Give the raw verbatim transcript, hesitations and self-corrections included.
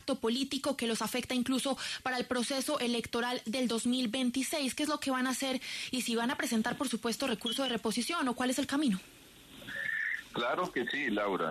político que los afecta incluso para el proceso electoral del dos mil veintiséis. ¿Qué es lo que van a hacer y si van a presentar, por supuesto, recurso de reposición o cuál es el camino? Claro que sí, Laura.